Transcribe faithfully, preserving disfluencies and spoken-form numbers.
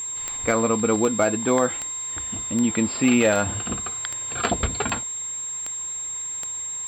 Got a little bit of wood by the door, and you can see uh,